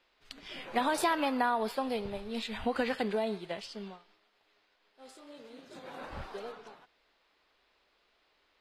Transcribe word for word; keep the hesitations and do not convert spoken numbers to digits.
然后下面呢，我送给你们一是，我可是很专一的，是吗？要送给你们一首别的舞蹈。